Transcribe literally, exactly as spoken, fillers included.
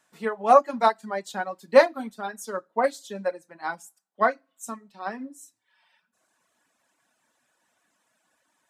Here, welcome back to my channel. Today I'm going to answer a question that has been asked quite some times.